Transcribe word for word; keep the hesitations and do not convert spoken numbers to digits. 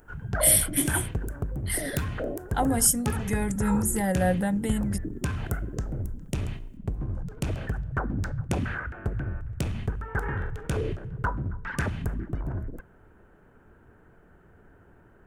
Ama şimdi gördüğümüz yerlerden benim